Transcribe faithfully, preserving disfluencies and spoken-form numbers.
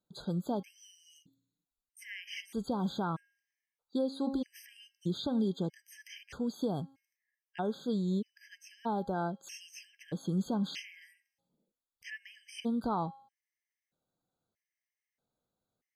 存在十字架上，耶稣并以胜利者出现，而是以可爱的形象宣告